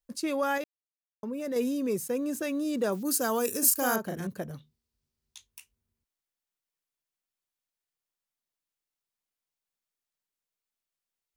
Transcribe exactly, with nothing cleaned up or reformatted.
cewa samu yanayi mai sanyi-sanyi da busawar iska kaɗan-kaɗan.